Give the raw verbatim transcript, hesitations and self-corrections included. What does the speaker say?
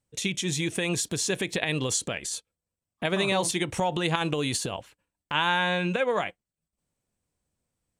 teaches you things specific to endless space. Everything uh-huh. else you could probably handle yourself. And they were right.